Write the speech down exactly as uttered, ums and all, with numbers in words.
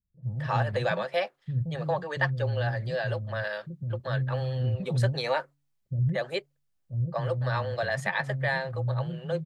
Thợ thì tùy bài mỗi khác, nhưng mà có một cái quy tắc chung là hình như là lúc mà lúc mà ông dùng sức nhiều á thì ông hít, còn lúc mà ông gọi là xả sức ra, lúc mà ông nói